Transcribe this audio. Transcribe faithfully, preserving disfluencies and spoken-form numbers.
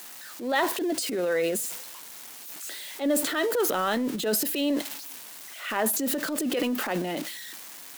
left in the Tuileries. And as time goes on, Josephine has difficulty getting pregnant,